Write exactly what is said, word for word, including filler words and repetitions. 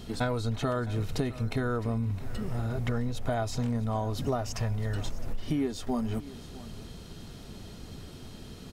I was in charge of taking care of him uh, during his passing and all his last ten years. He is one who